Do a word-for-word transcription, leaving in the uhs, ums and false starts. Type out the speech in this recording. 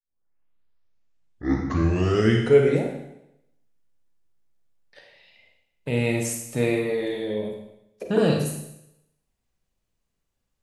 Ok, ¿qué haría? Este... hmm,